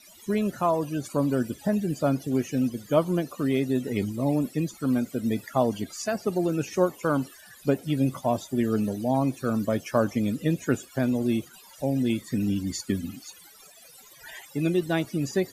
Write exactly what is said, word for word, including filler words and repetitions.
freeing colleges from their dependence on tuition, the government created a loan instrument that made college accessible in the short term, but even costlier in the long term by charging an interest penalty only to needy students. In the mid nineteen sixties,